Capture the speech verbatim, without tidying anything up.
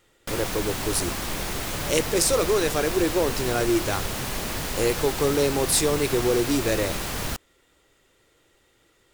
non è proprio così. E persona che uno deve fare pure i conti nella vita, eh, con, con le emozioni che vuole vivere.